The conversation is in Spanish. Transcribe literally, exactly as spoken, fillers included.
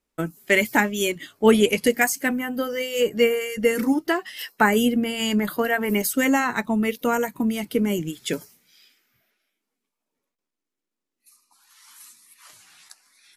Pero está bien. Oye, estoy casi cambiando de, de, de ruta para irme mejor a Venezuela a comer todas las comidas que me has dicho.